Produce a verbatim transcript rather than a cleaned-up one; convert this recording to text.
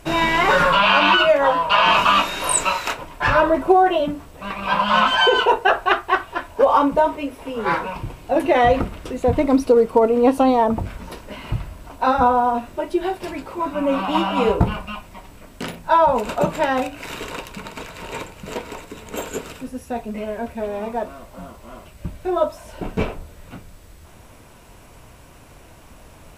I'm here. I'm recording. Well, I'm dumping Steve. Okay. At least I think I'm still recording. Yes, I am. Uh, but you have to record when they eat you. Oh, okay. Just a second here. Okay, I got Phillips.